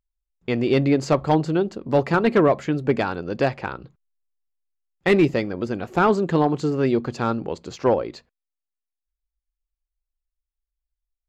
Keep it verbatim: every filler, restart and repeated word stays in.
In the Indian subcontinent, volcanic eruptions began in the Deccan. Anything that was in a thousand kilometers of the Yucatan was destroyed.